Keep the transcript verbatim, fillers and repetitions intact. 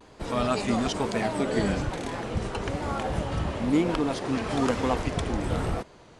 Poi alla fine ho scoperto che unendo la scultura con la pittura